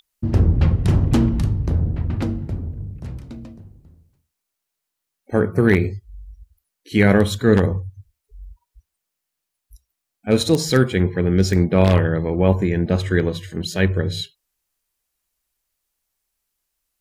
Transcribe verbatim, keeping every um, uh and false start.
Part three. Chiaroscuro. I was still searching for the missing daughter of a wealthy industrialist from Cyprus.